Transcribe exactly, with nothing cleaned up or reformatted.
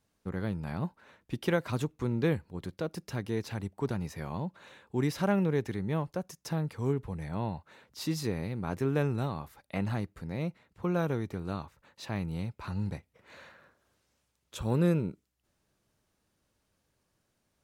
노래가 있나요? 비키라 가족분들 모두 따뜻하게 잘 입고 다니세요. 우리 사랑 노래 들으며 따뜻한 겨울 보내요. 치즈의 마들렌 러브, 엔하이픈의 폴라로이드 러브, 샤이니의 방백. 저는